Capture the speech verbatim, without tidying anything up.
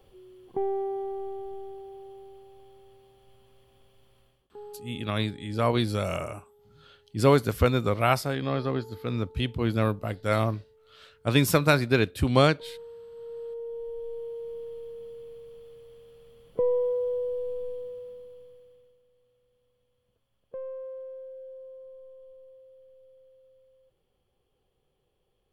You know, he, he's always uh, he's always defended the raza. You know, he's always defended the people. He's never backed down. I think sometimes he did it too much.